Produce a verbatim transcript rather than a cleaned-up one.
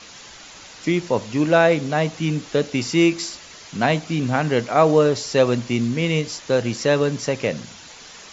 fifth of July nineteen thirty-six, nineteen hundred hours seventeen minutes thirty-seven seconds.